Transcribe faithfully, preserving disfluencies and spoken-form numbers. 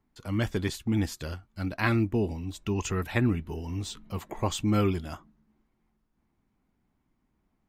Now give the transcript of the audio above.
a Methodist minister, and Anne Bournes, daughter of Henry Bournes of Crossmolina.